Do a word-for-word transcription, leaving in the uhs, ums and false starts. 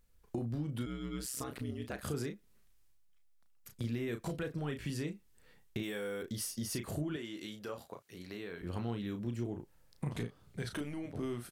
au bout de cinq minutes à creuser, il est complètement épuisé et euh, il, il s'écroule et, et il dort quoi. Et il est euh, vraiment il est au bout du rouleau. Ok. Est-ce que nous on peut